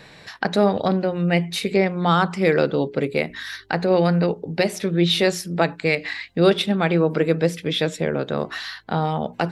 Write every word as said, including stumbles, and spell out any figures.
ಅಥವಾ ಒಂದು ಮೆಚ್ಚುಗೆ ಮಾತು ಹೇಳೋದು ಒಬ್ಬರಿಗೆ, ಅಥವಾ ಒಂದು ಬೆಸ್ಟ್ ವಿಶಸ್ ಬಗ್ಗೆ ಯೋಚನೆ ಮಾಡಿ ಒಬ್ಬರಿಗೆ ಬೆಸ್ಟ್ ವಿಶಸ್ ಹೇಳೋದು,